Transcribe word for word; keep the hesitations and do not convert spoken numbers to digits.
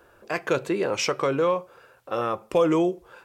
à côté, en chocolat, en polo,